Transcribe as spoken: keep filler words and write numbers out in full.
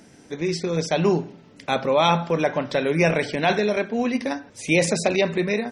servicios de salud aprobadas por la Contraloría Regional de la República, si esa salía en primera,